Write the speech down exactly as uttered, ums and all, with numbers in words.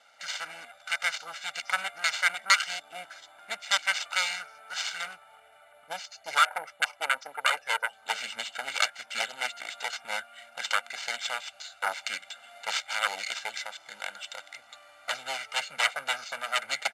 Bisschen katastrophierte Kommetmesser mit Macheten, mit Pfefferspray, ist schlimm. Nicht die Herkunft macht jemand zum Gewalttäter. Was ich nicht völlig akzeptieren möchte, ist, dass man eine Stadtgesellschaft aufgibt, dass es Parallelgesellschaften in einer Stadt gibt. Also wir sprechen davon, dass es so eine Art Wicked